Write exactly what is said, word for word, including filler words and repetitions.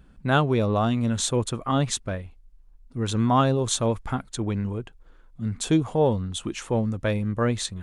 Now we are lying in a sort of ice bay. There is a mile or so of pack to windward, and two horns which form the bay embracing